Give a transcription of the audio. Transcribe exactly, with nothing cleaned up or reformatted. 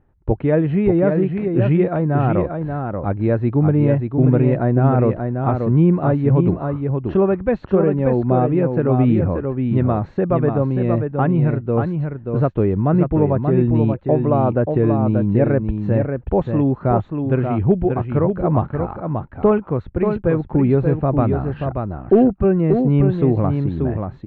Pokiaľ žije jazyk, žije aj národ. Ak jazyk umrie, umrie aj národ a s ním aj jeho duch. Človek bez koreňov má viacero výhod. Nemá sebavedomie ani hrdosť, za to je manipulovateľný, ovládateľný, nerepce, poslúcha, drží hubu a krok a maká. Toľko z príspevku Jozefa Banáša. Úplne s ním súhlasíme.